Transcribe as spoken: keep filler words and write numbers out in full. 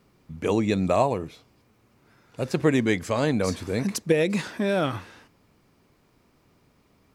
billion dollars. That's a pretty big fine, don't you think? It's big, yeah.